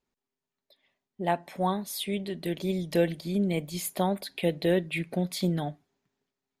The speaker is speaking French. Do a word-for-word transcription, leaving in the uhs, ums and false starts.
La pointe sud de l'île Dolguen n'est distante que de du continent.